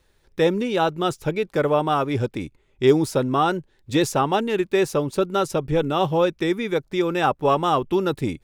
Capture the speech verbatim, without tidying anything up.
તેમની યાદમાં સ્થગિત કરવામાં આવી હતી, એવું સન્માન, જે સામાન્ય રીતે સંસદના સભ્ય ન હોય તેવી વ્યક્તિઓને આપવામાં આવતું નથી.